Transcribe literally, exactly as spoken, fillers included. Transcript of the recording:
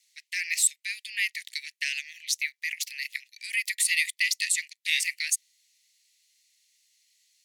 tänne sopeutuneet, jotka ovat täällä mahdollisesti jo perustaneet jonkun yrityksen yhteistyössä jonkun toisen kanssa.